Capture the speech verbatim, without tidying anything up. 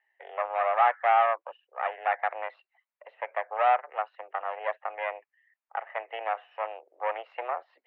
lomo de vaca, pues ahí la carne es espectacular. Las empanaderías también argentinas son buenísimas